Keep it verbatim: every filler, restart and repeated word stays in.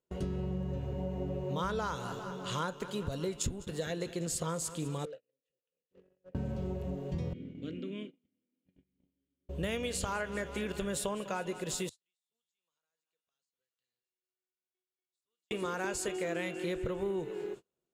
माला हाथ की भले छूट जाए लेकिन सांस की माला। बंधुओं, नैमिषारण्य तीर्थ में शौनकादिक ऋषि महाराज से कह रहे हैं कि प्रभु